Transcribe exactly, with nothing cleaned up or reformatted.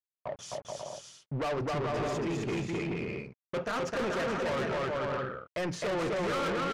relative to speaking. But that's going to get harder. And so if you're